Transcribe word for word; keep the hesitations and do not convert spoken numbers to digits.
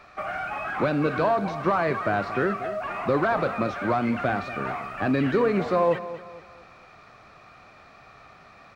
When the dogs drive faster, the rabbit must run faster, and in doing so,